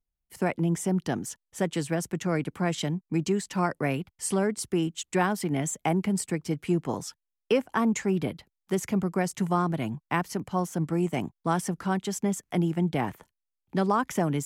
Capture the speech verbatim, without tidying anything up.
Threatening symptoms, such as respiratory depression, reduced heart rate, slurred speech, drowsiness, and constricted pupils. If untreated, this can progress to vomiting, absent pulse and breathing, loss of consciousness, and even death. Naloxone is